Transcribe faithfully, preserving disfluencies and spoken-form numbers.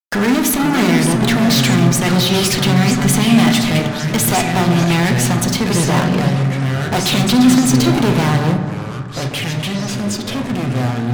Degree of similarity between streams that is used to generate the same match bit is set by numeric sensitivity value. By changing the sensitivity value, by changing the sensitivity value,